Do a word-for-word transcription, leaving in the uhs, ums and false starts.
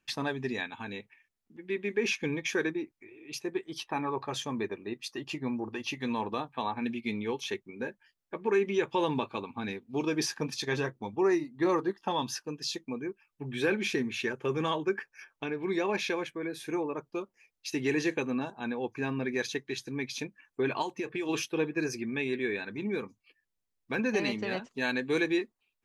Başlanabilir yani. Hani bir, bir, bir beş günlük şöyle bir işte bir iki tane lokasyon belirleyip işte iki gün burada iki gün orada falan hani bir gün yol şeklinde. Ya burayı bir yapalım bakalım. Hani burada bir sıkıntı çıkacak mı? Burayı gördük tamam sıkıntı çıkmadı. Bu güzel bir şeymiş ya tadını aldık. Hani bunu yavaş yavaş böyle süre olarak da işte gelecek adına hani o planları gerçekleştirmek için böyle altyapıyı oluşturabiliriz gibime geliyor yani. Bilmiyorum. Ben de Evet, deneyim ya. evet. Yani böyle bir